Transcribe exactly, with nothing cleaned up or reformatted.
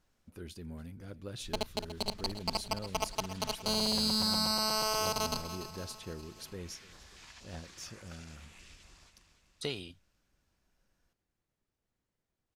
Thursday morning. God bless you for braving the snow and skiing your sled downtown, albeit desk chair workspace at uh, sí.